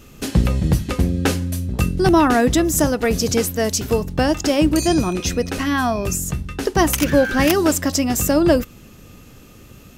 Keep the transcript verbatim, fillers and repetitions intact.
Lamar Odom celebrated his thirty-fourth birthday with a lunch with pals. The basketball player was cutting a solo